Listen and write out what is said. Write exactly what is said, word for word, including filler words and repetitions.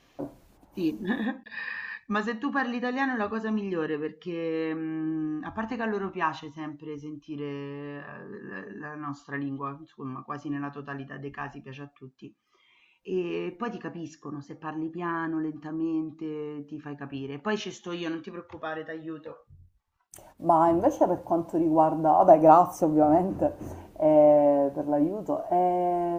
Sì, ma se tu parli italiano è la cosa migliore perché, mm, a parte che a loro piace sempre sentire eh, la la nostra lingua, insomma, quasi nella totalità dei casi piace a tutti. E poi ti capiscono, se parli piano, lentamente, ti fai capire. Poi ci sto io, non ti preoccupare, ti aiuto. Ma invece per quanto riguarda, vabbè, grazie ovviamente eh, per l'aiuto. Eh,